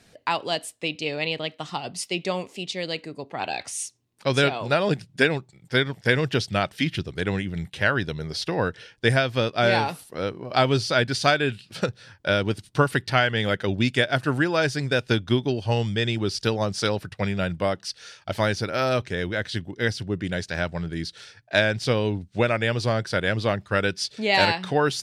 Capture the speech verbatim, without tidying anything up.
outlets they do, any of like the hubs, they don't feature like Google products. Oh, they're so. not only they don't they don't they don't just not feature them. They don't even carry them in the store. They have. Uh, yeah. I, uh, I was I decided uh, with perfect timing, like a week after realizing that the Google Home Mini was still on sale for twenty-nine bucks. I finally said, "Oh, okay. We actually, I guess it would be nice to have one of these." And so went on Amazon because I had Amazon credits. Yeah. And of course,